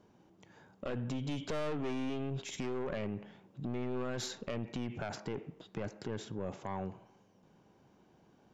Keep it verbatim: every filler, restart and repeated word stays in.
A digital weighing scale and numerous empty plastic baskets were found.